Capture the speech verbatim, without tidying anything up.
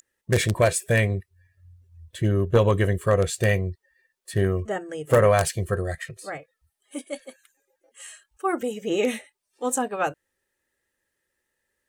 Mission Quest thing to Bilbo giving Frodo Sting to them leaving. Frodo asking for directions. Right. Poor baby. We'll talk about that.